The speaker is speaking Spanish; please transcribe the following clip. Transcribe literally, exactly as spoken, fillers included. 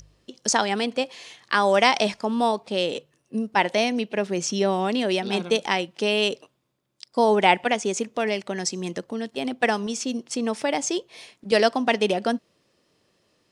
O sea, obviamente ahora es como que parte de mi profesión y obviamente claro. hay que cobrar, por así decir, por el conocimiento que uno tiene, pero a mí si, si no fuera así, yo lo compartiría con